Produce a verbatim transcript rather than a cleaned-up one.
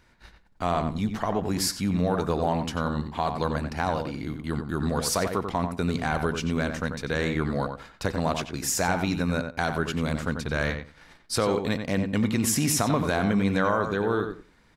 um, you probably skew more to the long-term hodler mentality. You, you're, you're more cypherpunk than the average new entrant today. You're more technologically savvy than the average new entrant today. So, and, and, and we can see some of them. I mean, there are, there were,